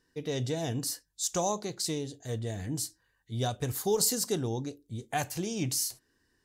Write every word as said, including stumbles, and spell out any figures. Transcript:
agents, stock exchange agents या फिर forces के लोग, एथलीट्स